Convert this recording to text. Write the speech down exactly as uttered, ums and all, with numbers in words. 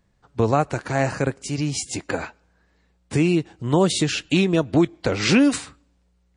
была такая характеристика. Ты носишь имя, будь то жив,